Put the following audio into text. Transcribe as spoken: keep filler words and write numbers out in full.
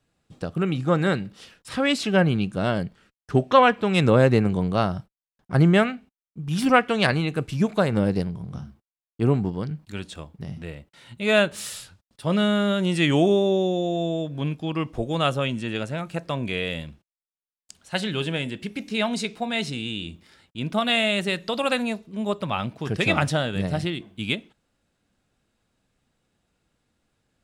있다. 그럼 이거는 사회 시간이니까 교과 활동에 넣어야 되는 건가? 아니면 미술 활동이 아니니까 비교과에 넣어야 되는 건가? 이런 부분. 그렇죠. 네. 네. 그러니까 저는 이제 요 문구를 보고 나서 이제 제가 생각했던 게 사실 요즘에 이제 피피티 형식 포맷이 인터넷에 떠돌아다니는 것도 많고 그렇죠. 되게 많잖아요. 네. 사실 이게